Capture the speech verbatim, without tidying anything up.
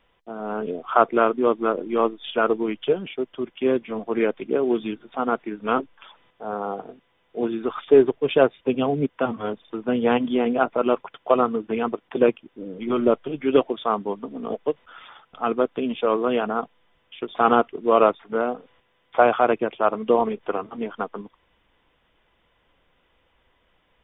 xatlarni yozishlari bo'yicha shu Turkiya Jumhuriyatiga o'zingizni san'atingiz bilan o'zingizni hissangizni qo'shasiz degan umiddamiz. Sizdan yangi-yangi asarlar kutib qolamiz degan bir tilak yo'llab turib juda xursand bo'ldim buni o'qib. Albatta inshaalloh yana shu san'at borasida sa'y harakatlarimni davom ettiraman, mehnatimni.